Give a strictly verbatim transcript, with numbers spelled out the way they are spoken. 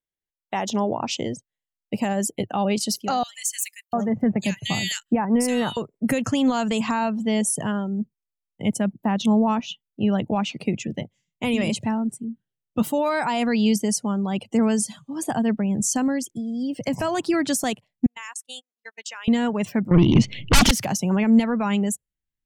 vaginal washes because it always just feels. Oh, like, this is a good. Plug. Oh, this is a good yeah, plug. No, no, no. Yeah, no, so, no, no. Good Clean Love. They have this. Um, it's a vaginal wash. You like wash your cooch with it. Anyways, balancing. Before I ever used this one, like there was what was the other brand? Summer's Eve. It felt like you were just like masking your vagina with Febreze. It's disgusting. I'm like, I'm never buying this.